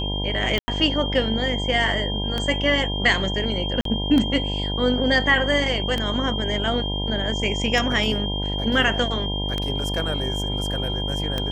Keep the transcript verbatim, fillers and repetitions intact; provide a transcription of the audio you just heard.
Era, era fijo que uno decía, no sé qué ver, veamos Terminator. Un- Una tarde de, bueno, vamos a ponerla una, sí, sigamos ahí, un, un Aquí, maratón. aquí en los canales, en los canales nacionales